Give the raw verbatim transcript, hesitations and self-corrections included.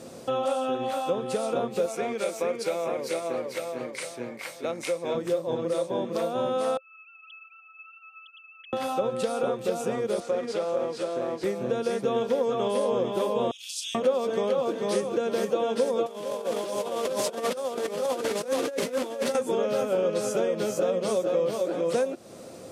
نوکرم به زیر پرچم لحظه های عمرم و من نوکرم به زیر پرچم این دل داغونو دوباره کن این دل داغون زندگی حسین زهرا کن